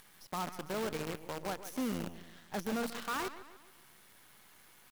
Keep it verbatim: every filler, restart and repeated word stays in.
responsibility for what's seen as the most high